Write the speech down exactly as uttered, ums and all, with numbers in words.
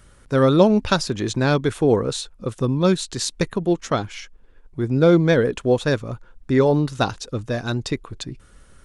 There are long passages now before us of the most despicable trash, with no merit whatever beyond that of their antiquity.